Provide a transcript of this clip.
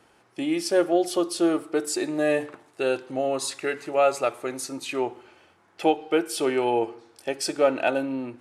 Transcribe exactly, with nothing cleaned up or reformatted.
These have all sorts of bits in there that more security wise, like for instance your torque bits or your hexagon Allen